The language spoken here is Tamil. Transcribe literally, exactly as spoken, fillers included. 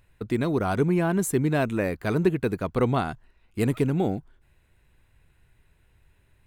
பத்தின ஒரு அருமையான செமினார்ல கலந்துகிட்டதுக்கு அப்பறமா எனக்கு என்னமோ